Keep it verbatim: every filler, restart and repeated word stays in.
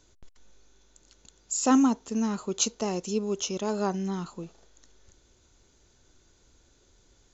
сама ты нахуй читает ебучие рога нахуй